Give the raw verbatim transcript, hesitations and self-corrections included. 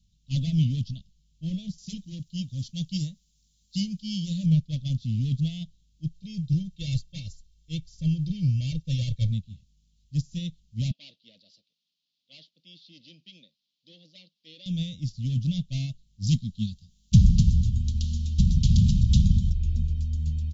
आगामी योजना polar silk road की घोषणा की है। चीन की यह महत्वाकांक्षी योजना उत्तरी ध्रुव के आसपास एक समुद्री मार्ग तैयार करने की है, जिससे व्यापार किया जा सके। राष्ट्रपति शी जिनपिंग ने दो हज़ार तेरह में इस योजना का जिक्र किया था।